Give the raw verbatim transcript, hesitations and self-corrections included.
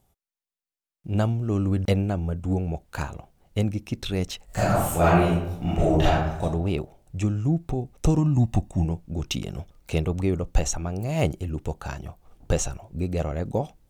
Nam Lolwe en nam maduong' mokalo. En gi kit rech kafwani, mbuta kod wiu. Jolupo thoro lupo kuno gotieno. Kendo giyudo pesa mang'eny e lupo kanyo. Pesa no gigerore go,